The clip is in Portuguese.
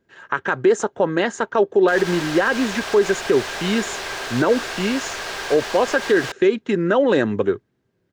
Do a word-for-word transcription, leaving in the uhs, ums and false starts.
A cabeça começa a calcular milhares de coisas que eu fiz, não fiz, ou possa ter feito e não lembro.